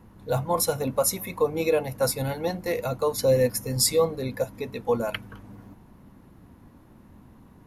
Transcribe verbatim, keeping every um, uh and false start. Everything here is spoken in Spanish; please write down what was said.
Las morsas del Pacífico migran estacionalmente a causa de la extensión del casquete polar.